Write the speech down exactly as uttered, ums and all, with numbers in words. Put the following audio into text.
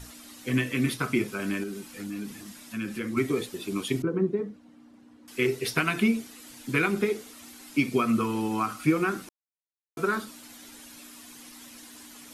en, en esta pieza, en el, en, el, en el triangulito este, sino simplemente eh, están aquí, delante, y cuando accionan atrás,